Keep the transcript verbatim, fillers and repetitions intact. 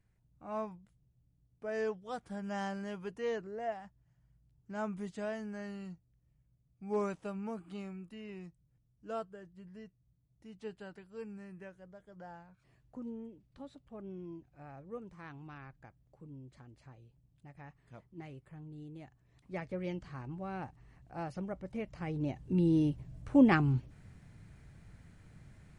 ไปพัฒนาในประเทศและนำไปใช้ในเวอร์ซัมเมอร์เกมที่ลอสแอนเจลิสที่จะจัดขึ้นในเดือนกรกฎาคมคุณทศพลร่วมทางมากับคุณชาญชัยนะคะในครั้งนี้เนี่ยอยากจะเรียนถามว่าสำหรับประเทศไทยเนี่ยมีผู้น